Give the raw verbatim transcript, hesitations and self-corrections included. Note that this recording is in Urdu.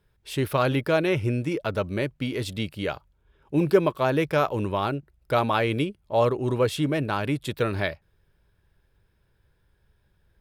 شیفالیکا نے ہندی ادب میں پی ایچ ڈی کیا۔ ان کے مقالے کا عنوان کامایانی اور اروشی میں ناری چترن ہے۔